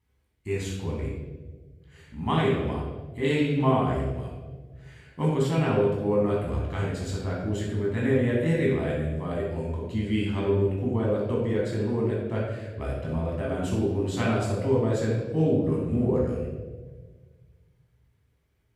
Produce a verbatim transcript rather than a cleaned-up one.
Escoli. Maailma, ei maailma. Onko sana ollut vuonna tuhatkahdeksansataakuusikymmentäneljä erilainen vai onko kivi halunnut kuvailla Topiaksen luonnetta laittamalla tämän suuhun sanasta tuollaisen oudon muodon?